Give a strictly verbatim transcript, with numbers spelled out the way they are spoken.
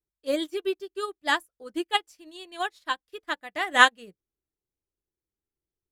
LGBTQ plus অধিকার ছিনিয়ে নেওয়ার সাক্ষী থাকাটা রাগের।